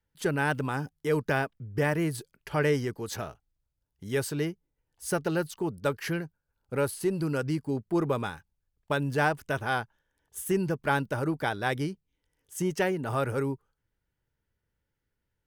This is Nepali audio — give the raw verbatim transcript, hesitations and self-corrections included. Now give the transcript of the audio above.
चनादमा एउटा ब्यारेज ठड्याइएको छ, यसले सतलजको दक्षिण र सिन्धु नदीको पूर्वमा पन्जाब तथा सिन्ध प्रान्तहरूका लागि सिँचाइ नहरहरू